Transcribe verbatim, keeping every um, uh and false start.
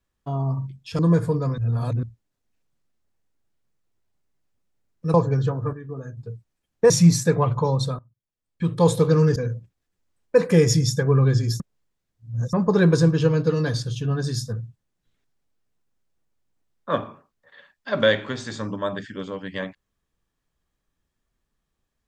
Ah, secondo me è fondamentale, filosofica, diciamo, tra virgolette. Esiste qualcosa piuttosto che non esiste. Perché esiste quello che esiste? Eh, Non potrebbe semplicemente non esserci, non esiste. Ah, eh beh, queste sono domande filosofiche anche